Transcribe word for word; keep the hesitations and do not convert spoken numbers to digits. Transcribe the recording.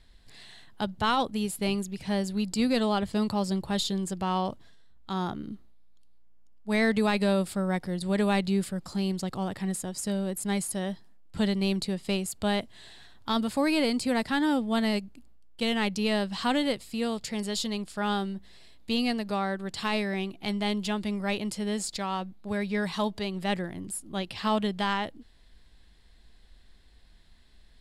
about these things, because we do get a lot of phone calls and questions about um, where do I go for records? What do I do for claims? Like all that kind of stuff. So it's nice to put a name to a face. But um, before we get into it, I kind of want to get an idea of how did it feel transitioning from being in the Guard, retiring, and then jumping right into this job where you're helping veterans? Like, how did that...